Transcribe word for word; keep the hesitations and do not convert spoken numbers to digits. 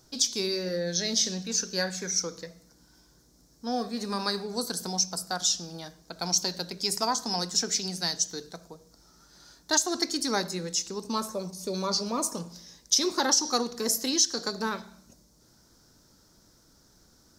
Женщины пишут, я вообще в шоке. Ну, видимо, моего возраста, может, постарше меня. Потому что это такие слова, что молодежь вообще не знает, что это такое. Так что вот такие дела, девочки. Вот маслом все мажу маслом. Чем хорошо короткая стрижка, когда